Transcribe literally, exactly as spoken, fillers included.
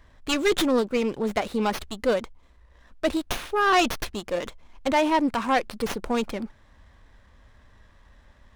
The original agreement was that he must be good. But he tried to be good, and I hadn't the heart to disappoint him.